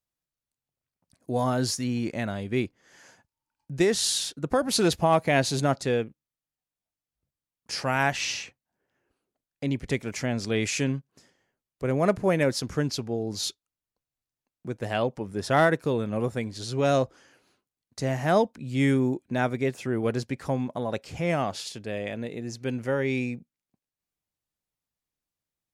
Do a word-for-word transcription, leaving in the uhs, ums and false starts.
was the N I V. This, the purpose of this podcast is not to trash any particular translation, but I want to point out some principles with the help of this article and other things as well to help you navigate through what has become a lot of chaos today. And it has been very